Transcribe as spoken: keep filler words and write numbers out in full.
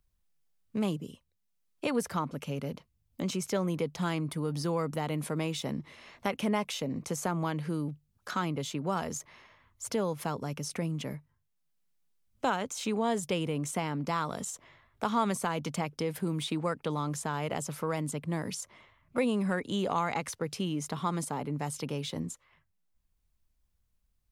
Maybe. It was complicated, and she still needed time to absorb that information, that connection to someone who, kind as she was, still felt like a stranger. But she was dating Sam Dallas, the homicide detective whom she worked alongside as a forensic nurse, bringing her E R expertise to homicide investigations.